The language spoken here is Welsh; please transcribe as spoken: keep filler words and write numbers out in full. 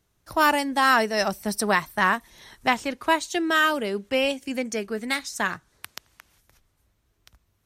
Chwarae'n dda oedd o'i wythnos diwetha, felly'r cwestiwn mawr yw beth fydd yn digwydd nesaf.